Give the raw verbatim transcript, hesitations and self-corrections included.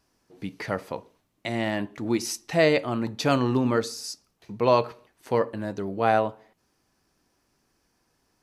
be careful. And we stay on Jon Loomer's blog for another while.